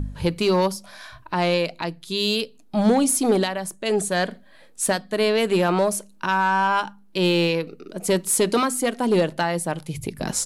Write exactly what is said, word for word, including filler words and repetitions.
objetivos. Eh, aquí, muy similar a Spencer, se atreve, digamos, a... Eh, se, se toma ciertas libertades artísticas.